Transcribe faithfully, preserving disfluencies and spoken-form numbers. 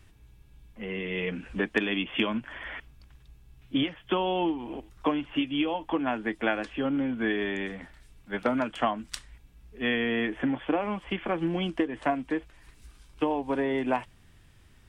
eh, de televisión. Y esto coincidió con las declaraciones de, de Donald Trump. Eh, se mostraron cifras muy interesantes sobre las